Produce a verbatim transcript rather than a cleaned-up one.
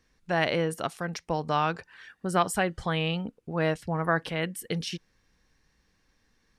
that is a French bulldog, was outside playing with one of our kids, and she